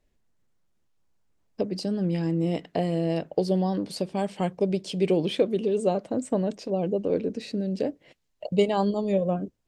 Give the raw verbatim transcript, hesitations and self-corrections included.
Tabii canım yani eee, o zaman bu sefer farklı bir kibir oluşabilir zaten sanatçılarda da öyle düşününce. Beni anlamıyorlar.